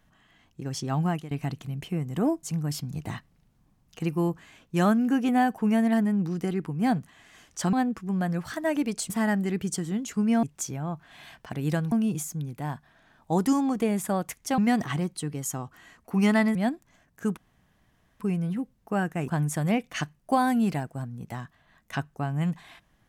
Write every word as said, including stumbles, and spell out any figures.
이것이 영화계를 가리키는 표현으로 쓴 것입니다. 그리고 연극이나 공연을 하는 무대를 보면 정한 부분만을 환하게 비춘 사람들을 비춰주는 조명이 있지요. 바로 이런 형이 있습니다. 어두운 무대에서 특정 면 아래쪽에서 공연하는 그 보이는 효과가 광선을 각광이라고 합니다. 각광은